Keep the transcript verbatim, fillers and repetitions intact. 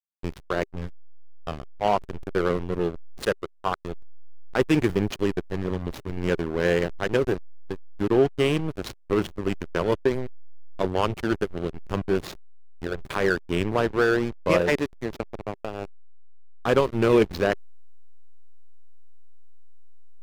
and fragment uh, off into their own little separate pockets. I think eventually the pendulum will swing the other way. I know that the Google Games is supposedly developing a launcher that will encompass your entire game library, but yeah, I did hear something about that. I don't know exactly